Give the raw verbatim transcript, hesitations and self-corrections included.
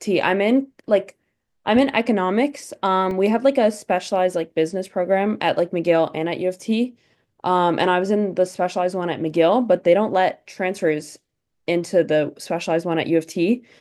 T. I'm in like I'm in economics. Um, we have like a specialized like business program at like McGill and at U of T. Um, and I was in the specialized one at McGill, but they don't let transfers into the specialized one at U of T.